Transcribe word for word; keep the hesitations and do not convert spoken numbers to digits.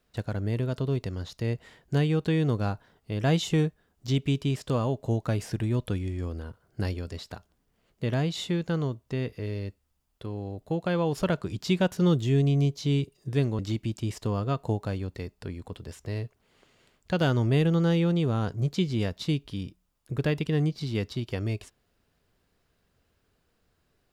社からメールが届いてまして、内容というのが、えー、来週 ジーピーティー ストアを公開するよというような内容でした。で、来週なので、えー、っと公開はおそらくいちがつのじゅうににちぜん後 ジーピーティー ストアが公開予定ということですね。ただあのメールの内容には日時や地域、具体的な日時や地域は明記